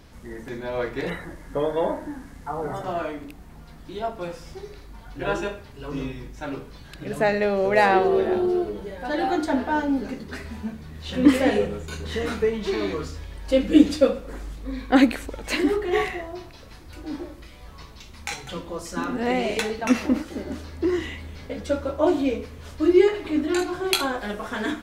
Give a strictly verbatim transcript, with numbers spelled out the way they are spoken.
¿Qué? ¿Cómo, cómo? Ah, y ya pues, gracias y salud. Salud, bravo, bravo. Salud con champán. Champagne showers. Champagne showers. Ay, qué fuerte. No creo. El choco sabe. El choco. Oye, hoy día que entré a la pajana. A la pajana.